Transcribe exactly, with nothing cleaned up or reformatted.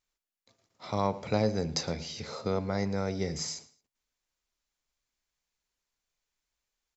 How pleasant her manner is!